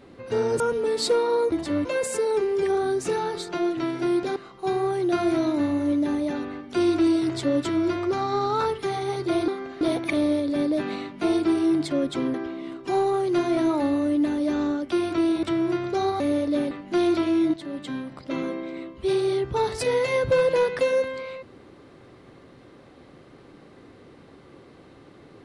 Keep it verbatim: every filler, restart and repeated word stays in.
Az myślom, że nasımya yaşlarıyla oynaya oynaya gelin çocuklar el ele el ele verin çocuk oynaya oynaya gelin çocuklar el ele verin çocuklar bir bahçe bırakın.